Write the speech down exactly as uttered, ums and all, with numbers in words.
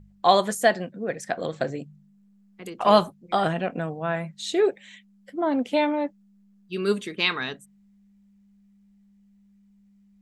all of a sudden, ooh, I just got a little fuzzy. I did too. Oh, oh, I don't know why. Shoot. Come on, camera. You moved your camera. It's